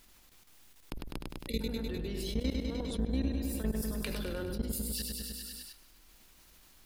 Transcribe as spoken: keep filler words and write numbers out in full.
De Béziers, onze mille cinq cent quatre-vingt-dix.